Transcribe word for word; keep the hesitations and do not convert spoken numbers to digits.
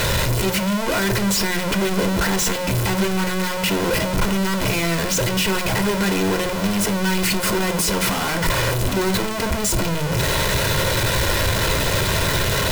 If you are concerned with impressing everyone around you and putting on airs and showing everybody what an amazing life you've led so far, you're going to be spinning.